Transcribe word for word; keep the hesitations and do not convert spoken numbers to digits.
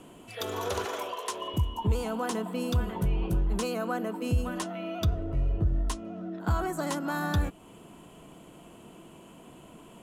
Me, I wanna be, me, I wanna be, always on your mind.